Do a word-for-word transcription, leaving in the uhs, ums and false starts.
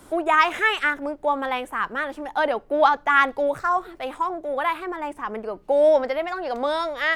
กูย้ายให้อะมึงกลัวแมลงสาบมากเลยใช่ไหมเออเดี๋ยวกูเอาจานกูเข้าไปห้องกูก็ได้ให้แมลงสาบมันอยู่กับกูมันจะได้ไม่ต้องอยู่กับมึงอะ